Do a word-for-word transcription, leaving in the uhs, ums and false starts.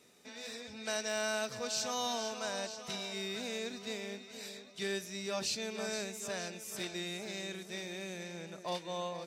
Mənə xoşamət deyirdin, göz yaşımı sən silirdin. Ağa